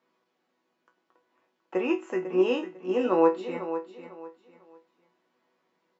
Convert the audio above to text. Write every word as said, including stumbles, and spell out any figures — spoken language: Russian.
тридцать дней и ночи.